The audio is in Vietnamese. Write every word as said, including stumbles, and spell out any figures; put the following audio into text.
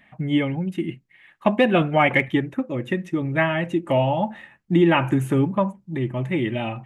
Nhiều đúng không chị? Không biết là ngoài cái kiến thức ở trên trường ra ấy, chị có đi làm từ sớm không để có thể là